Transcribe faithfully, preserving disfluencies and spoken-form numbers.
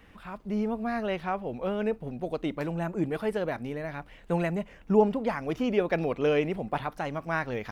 ครับดีมากๆเลยครับผมเออเนี่ยผมปกติไปโรงแรมอื่นไม่ค่อยเจอแบบนี้เลยนะครับโรงแรมเนี่ยรวมทุกอย่างไว้ที่เดียวกันหมดเลยนี่ผมประทับใจมากๆเลยครับ